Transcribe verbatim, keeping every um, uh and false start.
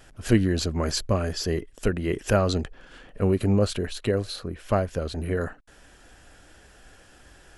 The figures of my spy say thirty-eight thousand, and we can muster scarcely five thousand here.